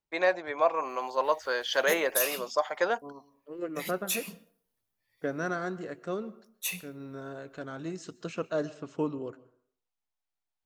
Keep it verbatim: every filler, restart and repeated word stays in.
في نادي بيمرّن مظلات في الشرقية تقريبًا صح كده؟ آه، أول ما فتحت كان أنا عندي account كان كان عليه ستاشر ألف follower.